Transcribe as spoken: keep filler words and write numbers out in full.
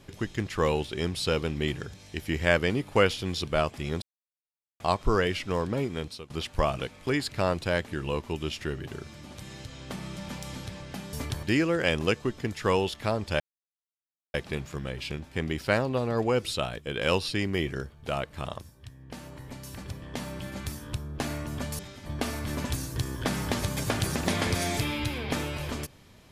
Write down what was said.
Liquid Controls M seven meter. If you have any questions about the operation or maintenance of this product, please contact your local distributor. Dealer and Liquid Controls contact information can be found on our website at L C meter dot com.